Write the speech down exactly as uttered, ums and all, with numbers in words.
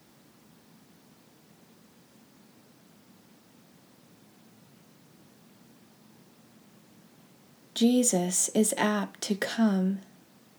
Jesus is apt to come